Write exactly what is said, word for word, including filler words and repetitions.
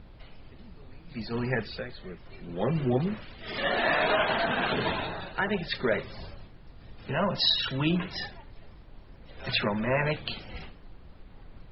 He's only had sex with one woman? I think it's great. You know, it's sweet. It's romantic.